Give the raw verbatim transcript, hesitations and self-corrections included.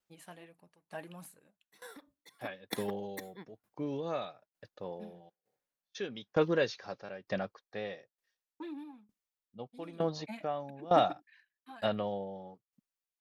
にされることってあります？はい、えっと、僕は、えっうん。と、週みっかぐらいしか働いてなくて、うんうん。残りいいな。の時え、間は、あはい。の、